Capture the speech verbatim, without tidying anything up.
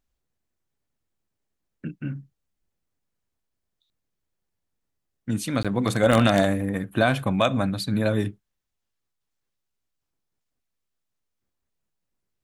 Encima hace poco sacaron una de Flash con Batman, no sé ni la vi.